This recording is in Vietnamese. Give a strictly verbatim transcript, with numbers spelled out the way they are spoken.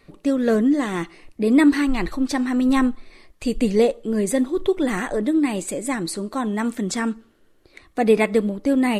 Mục tiêu lớn là đến năm hai không hai lăm thì tỷ lệ người dân hút thuốc lá ở nước này sẽ giảm xuống còn năm phần trăm. Và để đạt được mục tiêu này